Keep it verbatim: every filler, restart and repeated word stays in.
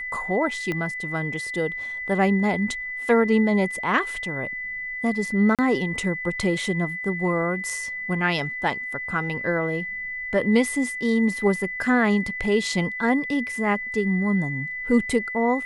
course you must have understood that I meant thirty minutes after it. That is my interpretation of the words when I am thanked for coming early. But Missus Eames was a kind, patient, unexacting woman who took all